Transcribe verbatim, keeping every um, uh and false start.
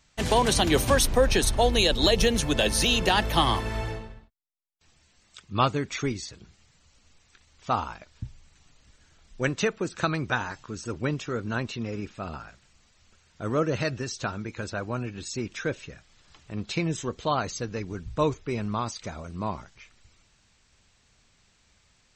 And bonus on your first purchase only at legends with a Z dot com. Mother Treason. Five. When Tip was coming back was the winter of nineteen eighty-five. I wrote ahead this time because I wanted to see Trifia, and Tina's reply said they would both be in Moscow in March.